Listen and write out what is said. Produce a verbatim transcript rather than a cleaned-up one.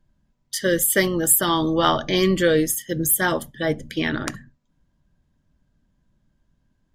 to sing the song while Andrews himself played the piano.